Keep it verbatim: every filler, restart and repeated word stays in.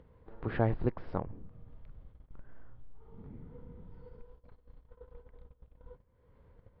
puxar reflexão.